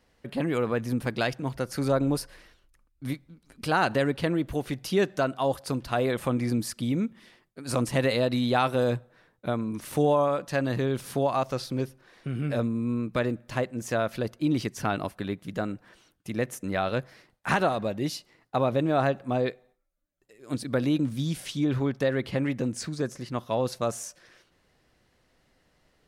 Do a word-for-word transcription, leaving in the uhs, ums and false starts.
Henry oder bei diesem Vergleich noch dazu sagen muss, wie, klar, Derrick Henry profitiert dann auch zum Teil von diesem Scheme, sonst hätte er die Jahre ähm, vor Tannehill, vor Arthur Smith mhm. ähm, bei den Titans ja vielleicht ähnliche Zahlen aufgelegt wie dann die letzten Jahre. Hat er aber nicht. Aber wenn wir halt mal uns überlegen, wie viel holt Derrick Henry dann zusätzlich noch raus, was